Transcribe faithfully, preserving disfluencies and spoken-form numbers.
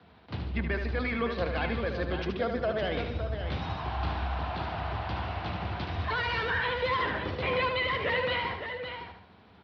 कि बेसिकली लोग सरकारी पैसे पे छुट्टियां बिताने आए हैं।